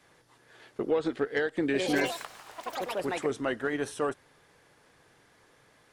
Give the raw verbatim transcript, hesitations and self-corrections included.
If it wasn't for air conditioners, which was my greatest source